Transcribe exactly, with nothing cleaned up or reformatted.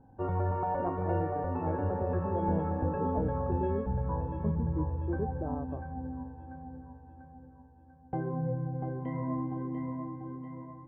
Nach einiger Zeit hatte sich der Mondnebel aufgelöst und die Sicht wurde klarer.